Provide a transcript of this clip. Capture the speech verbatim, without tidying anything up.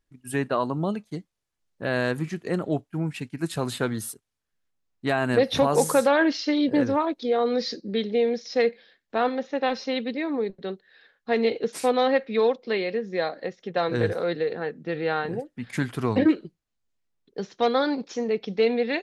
bir düzeyde alınmalı ki e, vücut en optimum şekilde çalışabilsin. Yani Ve çok o faz kadar şeyiniz evet. var ki yanlış bildiğimiz şey. Ben mesela şeyi biliyor muydun? Hani ıspanağı hep yoğurtla yeriz ya, eskiden beri Evet. öyledir yani. Evet. Bir kültür olmuş. Ispanağın içindeki demiri